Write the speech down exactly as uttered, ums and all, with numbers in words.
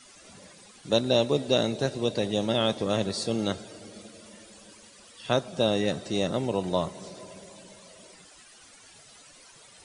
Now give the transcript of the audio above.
بل لا بد أن تثبت جماعة أهل السنة حتى يأتي أمر الله.